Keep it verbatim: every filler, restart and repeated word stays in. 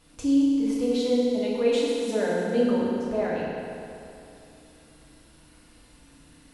Tea, distinction, and a gracious dessert mingled with bearing.